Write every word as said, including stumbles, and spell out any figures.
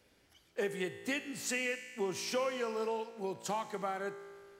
If you didn't see it, we'll show you a little. We'll talk about it.